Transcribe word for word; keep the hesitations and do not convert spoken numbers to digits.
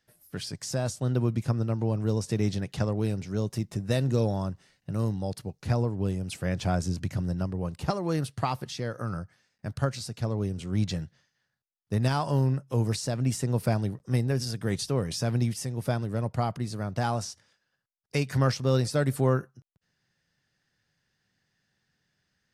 For success, Linda would become the number one real estate agent at Keller Williams Realty to then go on and own multiple Keller Williams franchises, become the number one Keller Williams profit share earner, and purchase a Keller Williams region. They now own over seventy single-family. I mean, this is a great story. seventy single-family rental properties around Dallas, eight commercial buildings, thirty-four